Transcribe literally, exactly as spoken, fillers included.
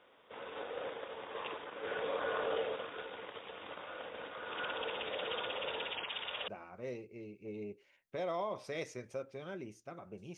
dare, e- e- però se è sensazionalista va benissimo.